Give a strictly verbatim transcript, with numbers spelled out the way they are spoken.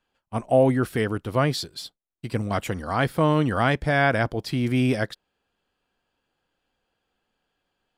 on all your favorite devices. You can watch on your iPhone, your iPad, Apple T V, X